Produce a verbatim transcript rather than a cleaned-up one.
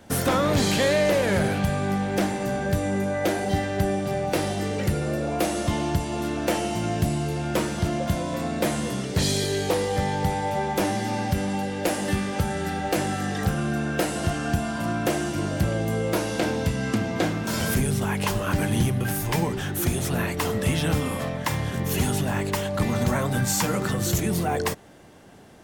Circles, feels like